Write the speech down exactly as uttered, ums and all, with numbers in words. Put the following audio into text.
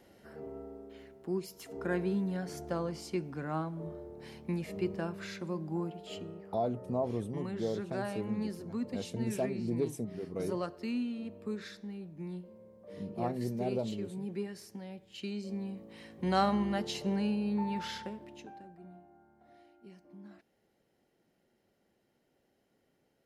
Пусть в крови не осталось и грамма, не впитавшего горечи их. Мы сжигаем несбыточной жизни золотые и пышные дни. И о встрече в небесной отчизне нам ночные не шепчут огни. И от нас